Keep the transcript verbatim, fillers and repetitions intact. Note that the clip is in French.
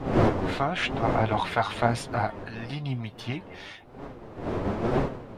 Vache doit alors faire face à l'inimitié.